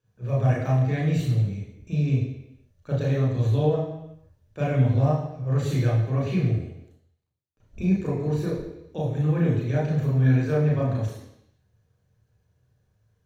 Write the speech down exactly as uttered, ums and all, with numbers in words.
В американки Ані Смугі. І Катерина Козлова перемогла росіянку Рахімову. І про курси обміну валют, як інформує Резервний банк.